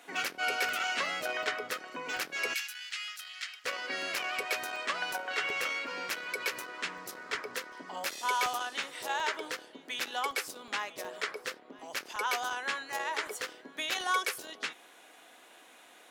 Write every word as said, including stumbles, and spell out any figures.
All power in heaven belongs to my God. All power on earth belongs to Jesus.